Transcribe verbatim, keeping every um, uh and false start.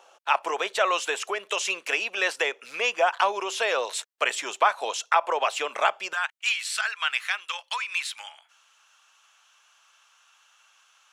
Aprovecha los descuentos increíbles de Mega AutoSales. Precios bajos, aprobación rápida y sal manejando hoy mismo.